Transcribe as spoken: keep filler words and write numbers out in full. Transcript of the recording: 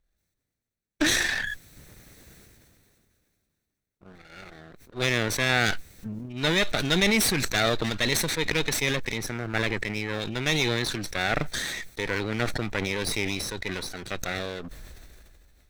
Bueno, o sea, no me, ha pa- no me han insultado como tal, eso fue creo que ha sido la experiencia más mala que he tenido. No me han llegado a insultar, pero algunos compañeros sí he visto que los han tratado